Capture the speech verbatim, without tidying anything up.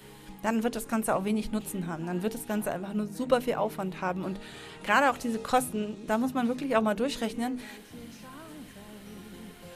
dann wird das Ganze auch wenig Nutzen haben. Dann wird das Ganze einfach nur super viel Aufwand haben. Und gerade auch diese Kosten, da muss man wirklich auch mal durchrechnen.